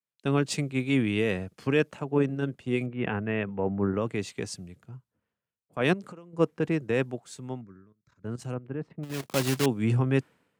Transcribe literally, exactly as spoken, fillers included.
등을 챙기기 위해 불에 타고 있는 비행기 안에 머물러 계시겠습니까? 과연 그런 것들이 내 목숨은 물론 다른 사람들의 생명까지도 위험에